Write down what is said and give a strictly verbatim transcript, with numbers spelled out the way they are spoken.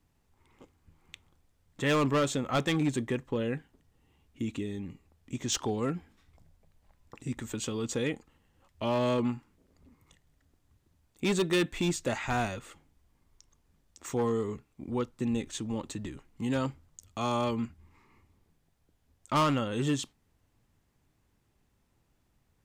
Jalen Brunson, I think he's a good player. He can he can score. He can facilitate. Um, he's a good piece to have for what the Knicks want to do. You know, um, I don't know. It's just